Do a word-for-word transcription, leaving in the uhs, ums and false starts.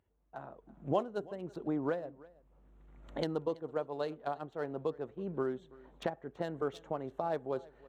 Uh, one of the things that we read in the book of Revelation, uh, I'm sorry, in the book of Hebrews, chapter ten, verse twenty-five, was